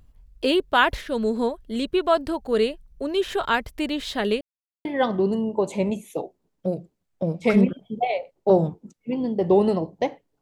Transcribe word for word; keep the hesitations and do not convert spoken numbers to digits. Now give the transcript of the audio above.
এই পাঠসমূহ লিপিবদ্ধ করে ঊনিশশো আটত্রিশ সালে 랑 노는 거 재밌어. 어, 어, 재밌는데, 어, 재밌는데 너는 어때?